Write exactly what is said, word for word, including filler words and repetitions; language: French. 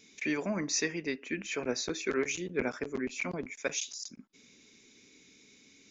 Suivront une série d'études sur la sociologie de la Révolution et du fascisme.